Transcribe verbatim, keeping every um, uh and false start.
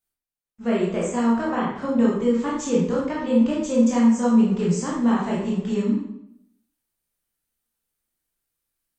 Vậy tại sao các bạn không đầu tư phát triển tốt các liên kết trên trang do mình kiểm soát mà phải tìm kiếm?